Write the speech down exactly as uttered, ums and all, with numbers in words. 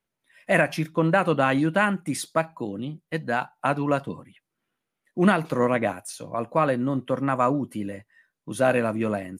Era circondato da aiutanti spacconi e da adulatori. Un altro ragazzo, al quale non tornava utile usare la violenza,